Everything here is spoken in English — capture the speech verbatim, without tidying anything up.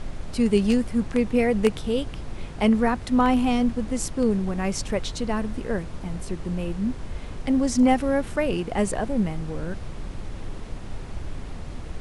To the youth who prepared the cake and wrapped my hand with the spoon when I stretched it out of the earth, answered the maiden, and was never afraid as other men were.